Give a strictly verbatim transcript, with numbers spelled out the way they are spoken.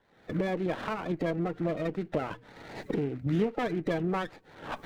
Hvad er det, jeg har i Danmark? Hvad er det, der øh, virker i Danmark?